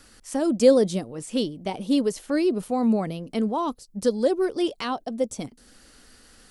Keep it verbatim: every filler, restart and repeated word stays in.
So diligent was he that he was free before morning and walked deliberately out of the tent.